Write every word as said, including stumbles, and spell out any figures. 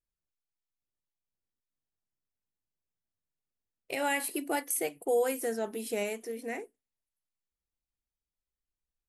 Eu acho que pode ser coisas, objetos, né?